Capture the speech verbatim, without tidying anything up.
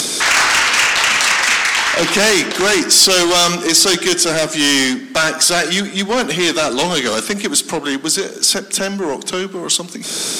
Okay, great. So um, it's so good to have you back, Zach. You you weren't here that long ago. I think it was probably, was it September, October or something?